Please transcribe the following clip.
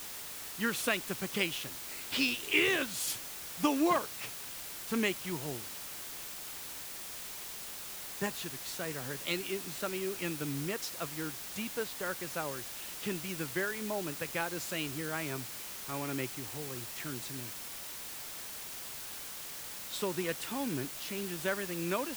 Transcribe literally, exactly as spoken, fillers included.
your sanctification. He is the work to make you holy. That should excite our hearts. And in, some of you, in the midst of your deepest, darkest hours, can be the very moment that God is saying, here I am. I want to make you holy. Turn to me. So the atonement changes everything. Notice